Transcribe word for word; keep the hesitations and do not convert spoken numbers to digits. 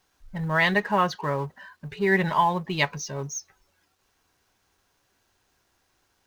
and Miranda Cosgrove appeared in all of the episodes.